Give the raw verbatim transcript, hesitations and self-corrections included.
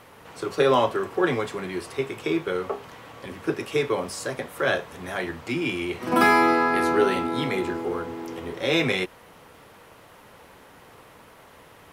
So to play along with the recording, what you want to do is take a capo, and if you put the capo on second fret, then now your D is really an E major chord, and your A major